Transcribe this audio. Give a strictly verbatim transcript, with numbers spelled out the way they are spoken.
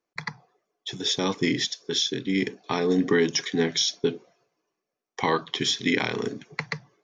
To the southeast, the City Island Bridge connects the park to City Island.